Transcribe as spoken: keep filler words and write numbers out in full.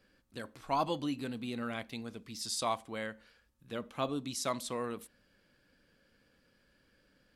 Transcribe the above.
They're probably going to be interacting with a piece of software. There'll probably be some sort of